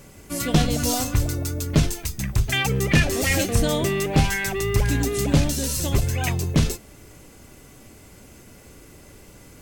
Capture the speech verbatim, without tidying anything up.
Sur elle et moi, on prétend que nous tuons de sang-froid.